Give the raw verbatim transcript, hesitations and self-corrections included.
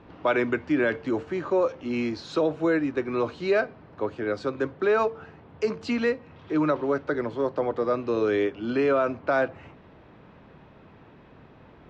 para invertir en activos fijos y software y tecnología con generación de empleo en Chile es una propuesta que nosotros estamos tratando de levantar